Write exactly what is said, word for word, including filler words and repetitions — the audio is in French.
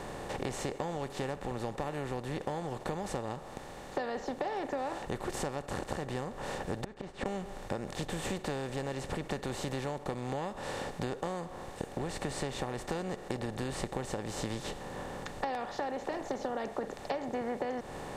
Et c'est Ambre qui est là pour nous en parler aujourd'hui. Ambre, comment ça va ? Ça va super, et toi ? Écoute, ça va très très bien. Euh, deux questions euh, qui tout de suite euh, viennent à l'esprit, peut-être aussi des gens comme moi. De un, où est-ce que c'est Charleston ? Et de deux, c'est quoi le service civique ? Alors Charleston, c'est sur la côte est des États-Unis.